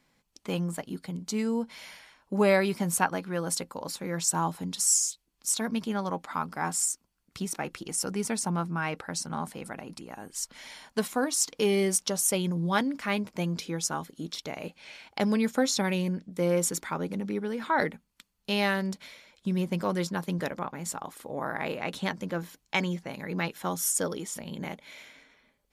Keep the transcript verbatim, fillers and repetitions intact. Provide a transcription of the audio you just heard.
things that you can do where you can set like realistic goals for yourself and just start making a little progress piece by piece. So these are some of my personal favorite ideas. The first is just saying one kind thing to yourself each day. And when you're first starting, this is probably going to be really hard. And you may think, oh, there's nothing good about myself, or I, I can't think of anything, or you might feel silly saying it.